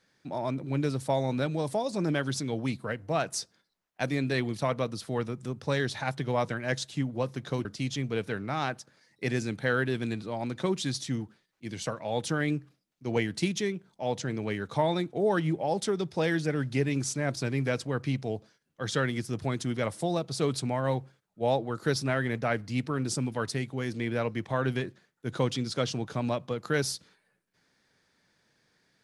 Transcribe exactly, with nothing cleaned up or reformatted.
On when does it fall on them? Well, it falls on them every single week, right? But at the end of the day, we've talked about this before, the, the players have to go out there and execute what the coach are teaching. But if they're not, it is imperative and it's on the coaches to either start altering the way you're teaching, altering the way you're calling, or you alter the players that are getting snaps. And I think that's where people are starting to get to the point too. We've got a full episode tomorrow, Walt, where Chris and I are going to dive deeper into some of our takeaways. Maybe that'll be part of it. The coaching discussion will come up. But Chris,